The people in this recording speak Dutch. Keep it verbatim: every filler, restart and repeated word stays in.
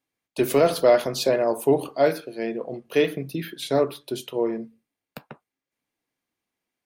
De vrachtwagens zijn al vroeg uitgereden om preventief zout te strooien.